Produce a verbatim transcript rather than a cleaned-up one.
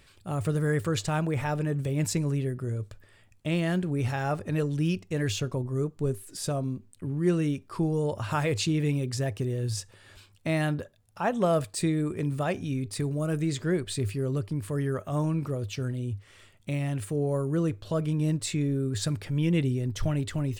Uh, for the very first time, we have an advancing leader group, and we have an elite inner circle group with some really cool, high-achieving executives. And I'd love to invite you to one of these groups if you're looking for your own growth journey and for really plugging into some community in twenty twenty-three.